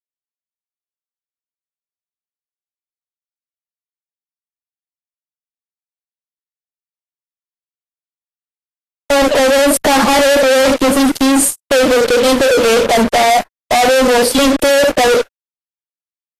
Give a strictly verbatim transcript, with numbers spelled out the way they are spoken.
colours का हर एक rate किसी चीज पे रोटेटिंग पे रिलेट करता है और वो मोस्टली पे